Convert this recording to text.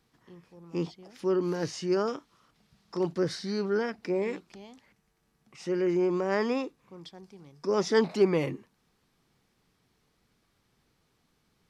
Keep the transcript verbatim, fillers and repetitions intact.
Informació, informació comprensible que, que se li demani consentiment. consentiment.